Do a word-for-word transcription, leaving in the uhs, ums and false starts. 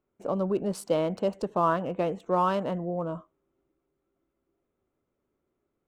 on the witness stand testifying against Ryan and Warner.